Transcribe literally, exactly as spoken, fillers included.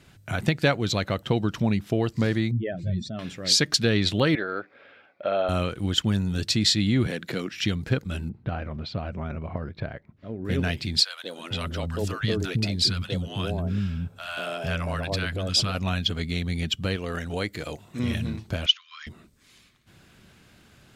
I think that was like October twenty-fourth, maybe. Yeah, that sounds right. Six days later, uh, it was when the T C U head coach, Jim Pittman, died on the sideline of a heart attack. Oh, really? In nineteen seventy-one. It was October thirtieth, nineteen seventy-one. Uh, had a heart attack on the sidelines of a game against Baylor in Waco mm-hmm. and passed away.